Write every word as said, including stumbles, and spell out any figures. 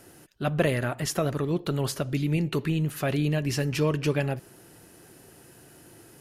La Brera è stata prodotta nello stabilimento Pininfarina di San Giorgio Canavese.